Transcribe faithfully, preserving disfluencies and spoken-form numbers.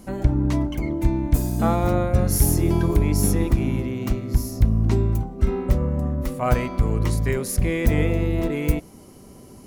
Ah, se tu me seguires, farei todos teus quereres.